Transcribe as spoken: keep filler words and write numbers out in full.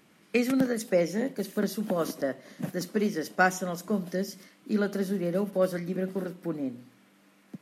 És una despesa que es pressuposta, després es passen els comptes i la tresorera oposa el llibre corresponent.